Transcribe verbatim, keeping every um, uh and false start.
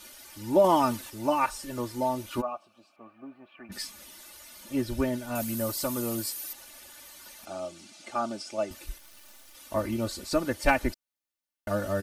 long loss in those long droughts of just those losing streaks is when, um, you know, some of those um, comments like, or, you know, some of the tactics are, are